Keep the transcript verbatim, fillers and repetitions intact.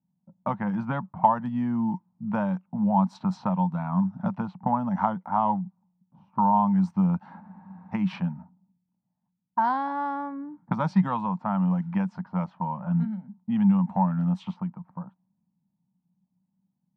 Okay, is there part of you that wants to settle down at this point? Like, how how strong is the Haitian? Um, because I see girls all the time who like get successful and mm-hmm. even doing porn, and that's just like the first